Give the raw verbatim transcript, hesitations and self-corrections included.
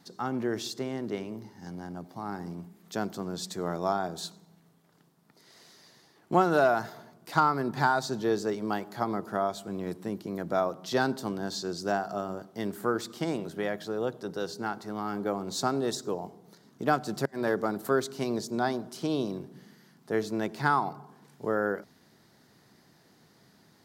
understanding and then applying gentleness to our lives. One of the common passages that you might come across when you're thinking about gentleness is that uh, in First Kings. We actually looked at this not too long ago in Sunday school. You don't have to turn there, but in First Kings nineteen, there's an account where